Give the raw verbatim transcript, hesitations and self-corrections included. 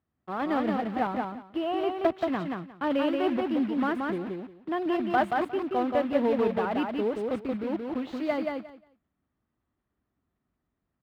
ನಾನು ಹತ್ರ ಕೇಳಿದ ತಕ್ಷಣ ಆ ರೈಲ್ವೆ ಬುಕಿಂಗ್ ಗುಮಾಸ್ತರು ನಂಗೆ ಬಸ್ ಬುಕಿಂಗ್ ಕೌಂಟರ್ಗೆ ಹೋಗೋ ದಾರಿ ತೋರಿಸ್ಕೊಟ್ಟಿದ್ದು ಖುಷಿ ಆಯ್ತು.